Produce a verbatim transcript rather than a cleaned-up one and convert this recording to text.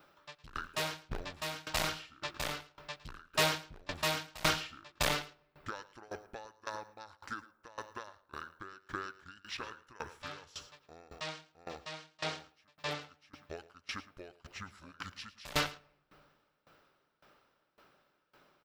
Que a tropa da marquetada vem pegar e te atravessa. Pocket, pocket, pocket, pocket,